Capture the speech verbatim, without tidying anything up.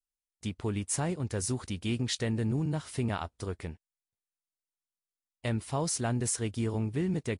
Die Polizei untersucht die Gegenstände nun nach Fingerabdrücken. M Vs Landesregierung will mit der